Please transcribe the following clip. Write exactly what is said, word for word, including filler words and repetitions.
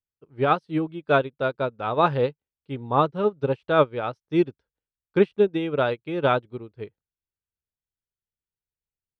व्यासयोगिकारिता का दावा है कि माधव द्रष्टा व्यास तीर्थ कृष्णदेव राय के राजगुरु थे।